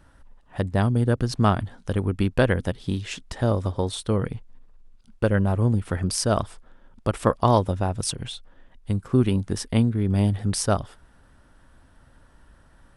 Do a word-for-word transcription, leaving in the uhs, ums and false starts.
had now made up his mind that it would be better that he should tell the whole story. Better not only for himself, but for all the Vavasors, including this angry man himself.